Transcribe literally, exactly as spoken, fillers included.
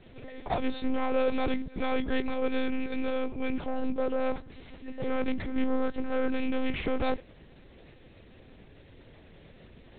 obviously not a not a not a great mode in, in the win con, but uh, you know, I think we were working hard and we showed that